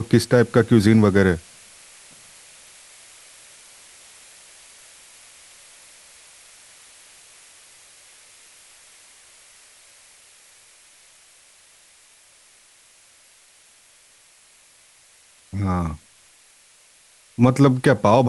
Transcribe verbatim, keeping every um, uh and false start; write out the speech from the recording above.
किस टाइप का क्यूजीन वगैरह? हाँ, मतलब क्या पाव